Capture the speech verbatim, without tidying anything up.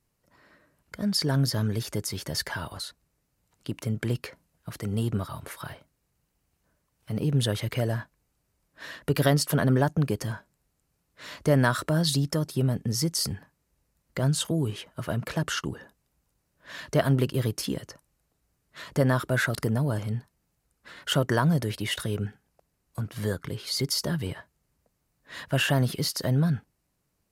Ganz langsam lichtet sich das Chaos, gibt den Blick auf den Nebenraum frei. Ein ebensolcher Keller, begrenzt von einem Lattengitter. Der Nachbar sieht dort jemanden sitzen, ganz ruhig auf einem Klappstuhl. Der Anblick irritiert. Der Nachbar schaut genauer hin, schaut lange durch die Streben. Und wirklich sitzt da wer. Wahrscheinlich ist's ein Mann.